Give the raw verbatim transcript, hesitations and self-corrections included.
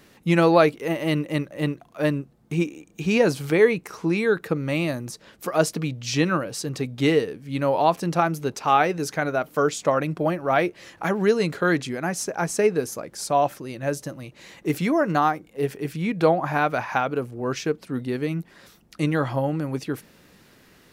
You know, like, and and and and he he has very clear commands for us to be generous and to give. You know, oftentimes the tithe is kind of that first starting point, right? I really encourage you, and I say, I say this like softly and hesitantly. If you are not, if if you don't have a habit of worship through giving in your home and with your